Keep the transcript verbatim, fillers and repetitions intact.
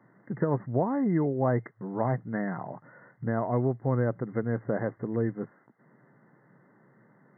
to tell us why are you awake right now. Now, I will point out that Vanessa has to leave us